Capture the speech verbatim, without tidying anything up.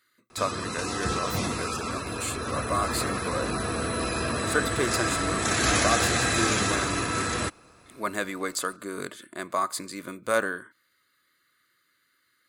talking your guys' ears off and you guys that know bullshit about boxing, but start to pay attention to boxing's good when, when heavyweights are good, and boxing's even better